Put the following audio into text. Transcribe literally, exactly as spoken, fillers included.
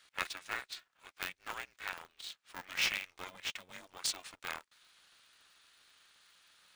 Out of that, I paid nine pounds for a machine by which to wheel myself about.